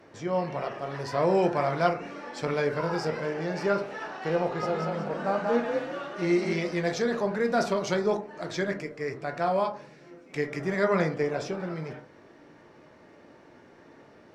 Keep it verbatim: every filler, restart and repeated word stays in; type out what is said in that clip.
Para, para el desahogo, para hablar sobre las diferentes experiencias, creemos que es algo muy importante. Y, y, y en acciones concretas, yo, yo hay dos acciones que, que destacaba que, que tienen que ver con la integración del ministerio.